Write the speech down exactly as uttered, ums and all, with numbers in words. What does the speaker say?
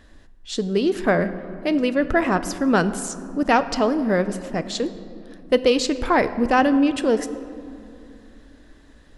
should leave her, and leave her perhaps for months, without telling her of his affection, that they should part without a mutual ex